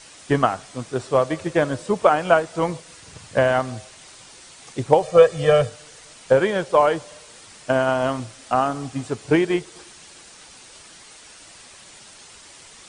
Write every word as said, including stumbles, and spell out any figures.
gemacht. Und das war wirklich eine super Einleitung. Ähm, ich hoffe, ihr erinnert euch ähm, an diese Predigt.